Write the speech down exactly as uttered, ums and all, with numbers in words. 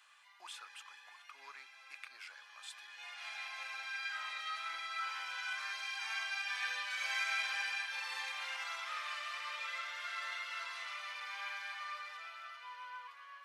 u srpskoj kulturi i književnosti.